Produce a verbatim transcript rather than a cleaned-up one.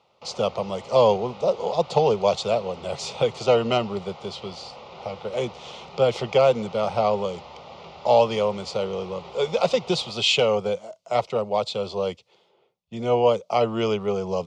step, I'm like, oh, well, that, I'll totally watch that one next, because I remember that this was how great. I, but I'd forgotten about how like all the elements I really loved. I think this was a show that after I watched it, I was like, you know what, I really, really love